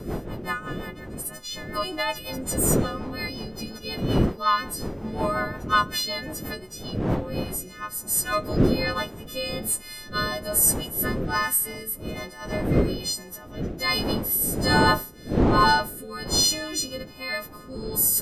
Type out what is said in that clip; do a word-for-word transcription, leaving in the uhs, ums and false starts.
Going back into slow where you can give you lots more options for the teen boys and have some snorkel gear like the kids, uh, those sweet sunglasses, and other variations of like diving stuff. Uh, for the shoes, you get a pair of cool